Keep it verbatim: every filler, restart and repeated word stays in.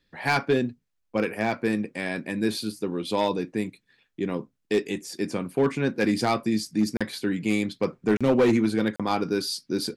happened, but it happened, and and this is the result. I think, you know, it, it's it's unfortunate that he's out these these next three games, but there's no way he was going to come out of this this